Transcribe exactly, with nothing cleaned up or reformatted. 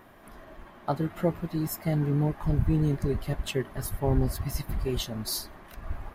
Other properties can be more conveniently captured as formal specifications.